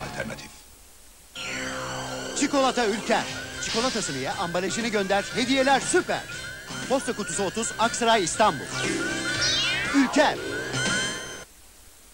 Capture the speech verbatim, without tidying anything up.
Alternatif. Çikolata Ülker. Çikolatasını ye, ambalajını gönder, hediyeler süper. Posta kutusu otuz, Aksaray, İstanbul. Ülker.